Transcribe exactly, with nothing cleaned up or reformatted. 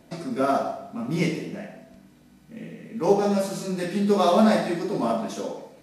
が見えていない、老眼が進んでピントが合わないということもあるでしょう。